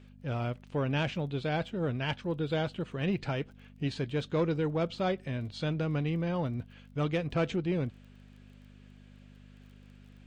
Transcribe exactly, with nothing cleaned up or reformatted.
Uh, for a national disaster or a natural disaster for any type, he said just go to their website and send them an email and they'll get in touch with you. And